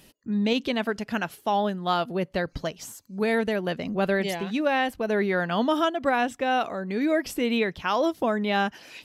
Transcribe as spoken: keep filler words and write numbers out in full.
make an effort to kind of fall in love with their place, where they're living, whether it's yeah. the U S, whether you're in Omaha, Nebraska, or New York City or California,